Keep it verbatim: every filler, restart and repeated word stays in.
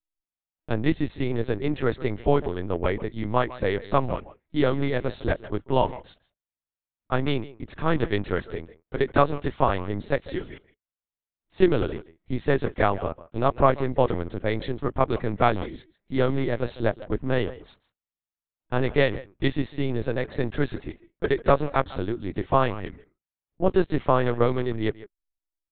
And this is seen as an interesting foible in the way that you might say of someone, he only ever slept with blondes. I mean, it's kind of interesting, but it doesn't define him sexually. Similarly, he says of Galba, an upright embodiment of ancient Republican values, he only ever slept with males. And again, this is seen as an eccentricity, but it doesn't absolutely define him. What does define a Roman in the